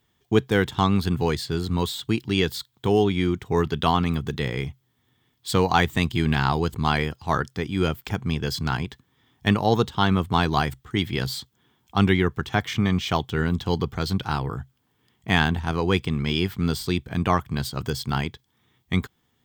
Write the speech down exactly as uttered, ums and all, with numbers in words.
With their tongues and voices most sweetly extol you toward the dawning of the day. So I thank you now with my heart that you have kept me this night, and all the time of my life previous, under your protection and shelter until the present hour, and have awakened me from the sleep and darkness of this night, and